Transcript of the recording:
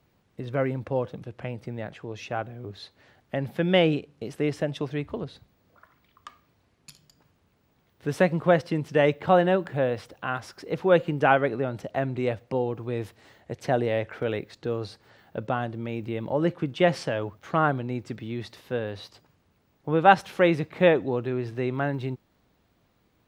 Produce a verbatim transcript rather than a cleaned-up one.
is very important for painting the actual shadows. And for me, it's the essential three colours. For the second question today, Colin Oakhurst asks, if working directly onto M D F board with Atelier acrylics, does a binder medium or liquid gesso primer need to be used first? Well, we've asked Fraser Kirkwood, who is the managing